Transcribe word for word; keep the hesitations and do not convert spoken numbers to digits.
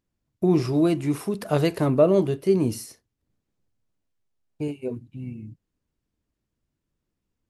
Ou jouer du foot avec un ballon de tennis. Ok, ok.